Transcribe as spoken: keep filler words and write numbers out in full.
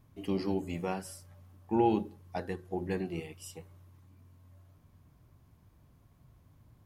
Toujours vivace, Claude a des problèmes d'érection.